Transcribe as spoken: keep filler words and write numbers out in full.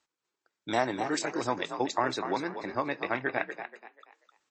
Man in motorcycle helmet holds arms of woman in helmet behind her back.